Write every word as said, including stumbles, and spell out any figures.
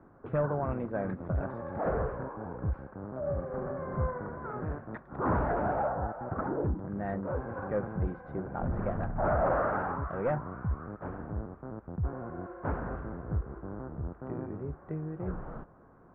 kill the one on his own first. And then go for these two lads together. There we go. Do-do-do-do.